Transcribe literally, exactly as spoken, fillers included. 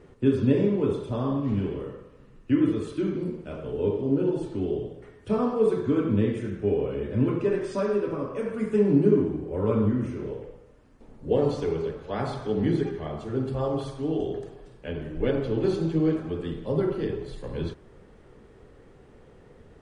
His name was Tom Mueller. He was a student at the local middle school. Tom was a good-natured boy and would get excited about everything new or unusual. Once there was a classical music concert in Tom's school, and he went to listen to it with the other kids from his